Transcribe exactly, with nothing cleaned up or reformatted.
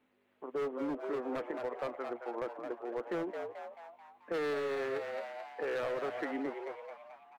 los dos núcleos más importantes de población. De población. Eh, eh, ahora seguimos